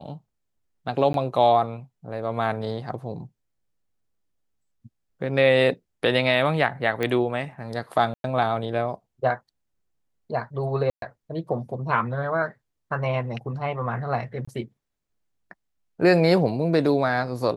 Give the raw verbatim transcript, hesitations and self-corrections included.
นักรบมังกรอะไรประมาณนี้ครับผมเป็นเนยเป็นยังไงบ้างอยากอยากไปดูไหมหลังจากฟังเรื่องราวนี้แล้วอยากอยากดูเลยอ่ะอันนี้ผมผมถามได้ไหมว่าคะแนนเนี่ยคุณให้ประมาณเท่าไหร่เต็มสิบเรื่องนี้ผมเพิ่งไปดูมาสด